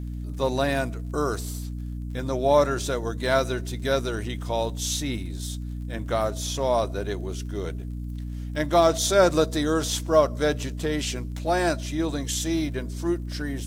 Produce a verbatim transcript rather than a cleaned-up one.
the land earth. In the waters that were gathered together he called seas, and God saw that it was good. And God said, let the earth sprout vegetation, plants yielding seed, and fruit trees